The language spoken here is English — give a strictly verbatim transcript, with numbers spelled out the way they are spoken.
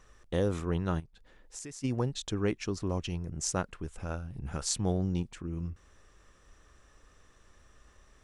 Every night, Sissy went to Rachel's lodging and sat with her in her small, neat room.